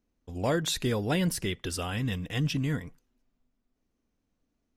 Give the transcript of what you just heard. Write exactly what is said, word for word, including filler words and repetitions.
large-scale landscape design and engineering.